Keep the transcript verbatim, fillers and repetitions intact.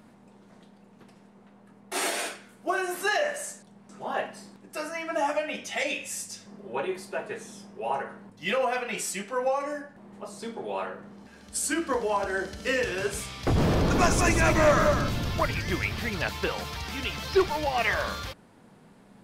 What is this? What? It doesn't even have any taste. What do you expect? It's water. You don't have any super water? What's super water? Super water is the best thing ever! What are you doing drinking that film? You need super water!